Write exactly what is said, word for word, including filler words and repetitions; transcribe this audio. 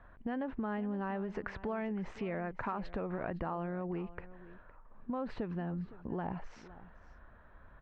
None of mine when I was exploring the Sierra cost over a dollar a week. Most of them less.